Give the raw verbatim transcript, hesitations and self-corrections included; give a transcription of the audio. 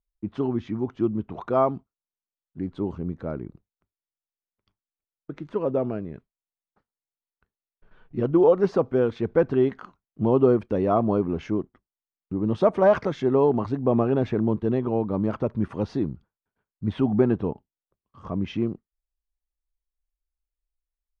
ייצור ושיווק ציוד מתוחכם לייצור כימיקלים. בקיצור, אדם מעניין. ידעו עוד לספר שפטריק מאוד אוהב את הים, אוהב לשוט, ובנוסף ליחטה שלו הוא מחזיק במרינה של מונטנגרו גם יחטת מפרשים, מסוג בנטו, חמישים